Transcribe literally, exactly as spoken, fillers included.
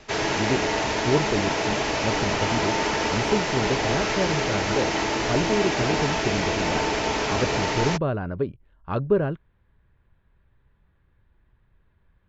இது போர் பயிற்சி மற்றும் கவிதை, இசை போன்ற கலாச்சாரம் சார்ந்த பல்வேறு கலைகள் தெரிந்திருந்தார். அவற்றில் பெரும்பாலானவை அக்பரால்